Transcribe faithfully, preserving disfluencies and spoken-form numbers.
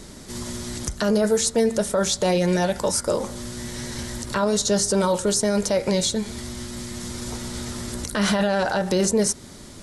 I never spent the first day in medical school. I was just an ultrasound technician. I had a, a business